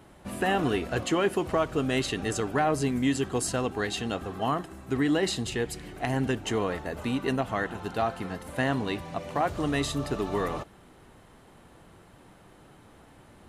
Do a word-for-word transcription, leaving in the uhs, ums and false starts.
Family, A Joyful Proclamation is a rousing musical celebration of the warmth, the relationships, and the joy that beat in the heart of the document Family, A Proclamation to the World.